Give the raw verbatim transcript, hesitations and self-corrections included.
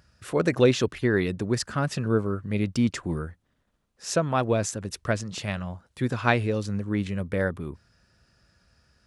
Before the glacial period, the Wisconsin River made a detour some miles west of its present channel through the high hills in the region of Baraboo.